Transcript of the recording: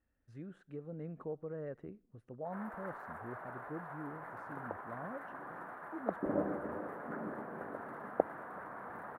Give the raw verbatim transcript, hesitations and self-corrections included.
Zeus given Incorporeity was the one person who had a good view of the scene at large. He must be